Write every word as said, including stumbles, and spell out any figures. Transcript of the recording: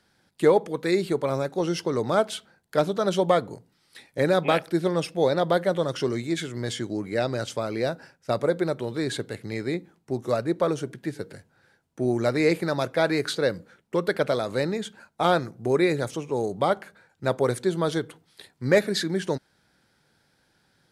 και όποτε είχε ο Παναθηναϊκός δύσκολο μάτς, καθόταν στον πάγκο. Ένα ναι. μπακ, τι θέλω να σου πω, ένα μπακ να τον αξιολογήσεις με σιγουριά, με ασφάλεια, θα πρέπει να τον δεις σε παιχνίδι που και ο αντίπαλος επιτίθεται. Που δηλαδή έχει να μαρκάρει εξτρέμ. Τότε καταλαβαίνεις αν μπορεί αυτό το μπακ να πορευτείς μαζί του. Μέχρι στιγμής το